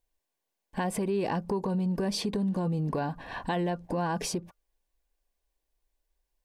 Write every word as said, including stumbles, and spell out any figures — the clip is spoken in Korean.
아셀이 악고 거민과 시돈 거민과 알랍과 악십